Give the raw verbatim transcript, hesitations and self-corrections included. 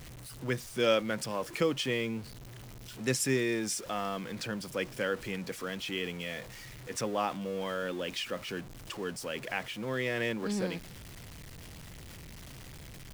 with the mental health coaching, this is um, in terms of like therapy and differentiating it. It's a lot more like structured towards like action oriented. We're mm-hmm. setting